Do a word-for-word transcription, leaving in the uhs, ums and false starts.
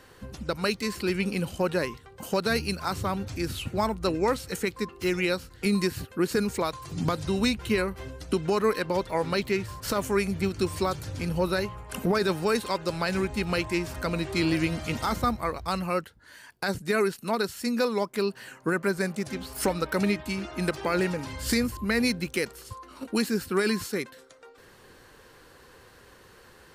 The Meiteis living in Hojai. Hojai in Assam is one of the worst affected areas in this recent flood. But do we care to bother about our Meiteis suffering due to flood in Hojai? Why the voice of the minority Meiteis community living in Assam are unheard, as there is not a single local representative from the community in the parliament since many decades, which is really sad.